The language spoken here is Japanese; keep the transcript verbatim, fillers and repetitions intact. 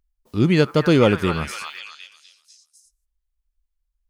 海だったと言われています。